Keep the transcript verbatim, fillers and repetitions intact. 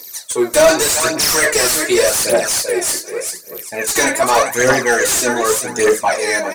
So we've done this the trick S P S S, basically. And it's going to come out very, very similar to the Div by A M